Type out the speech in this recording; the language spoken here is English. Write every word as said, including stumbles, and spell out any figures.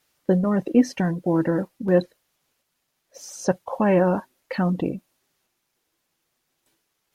The northeastern border with Sequoyah County.